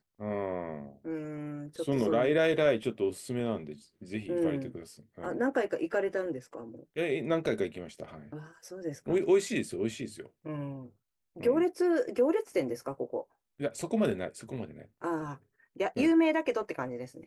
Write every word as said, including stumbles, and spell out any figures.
うん。うーん、ちょっその、とその、ライライライ、ちょっとおすすめなんで、ぜひ行かれてくうん。ださい。はあ、い。何回か行かれたんですか、もえ、何回か行きました。はう。い。ああ、そうですおい、か。おいしいですよ。おいしいですよ。うん。行うん。列、行列店ですか、ここ。いや、そこまでない。そこまでない。ああ、いや、うん。有名だけどって感じですね。